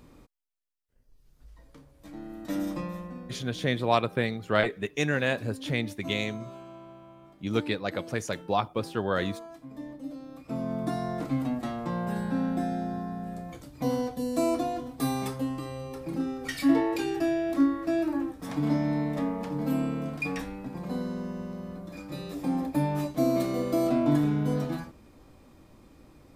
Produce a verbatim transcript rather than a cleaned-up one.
Has changed a lot of things, right? The internet has changed the game. You look at like a place like Blockbuster where I used